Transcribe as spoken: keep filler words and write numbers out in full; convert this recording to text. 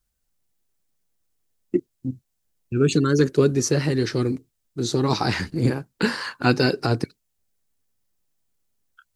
يا باشا انا عايزك تودي ساحل يا شرم بصراحة يعني. هت... هت...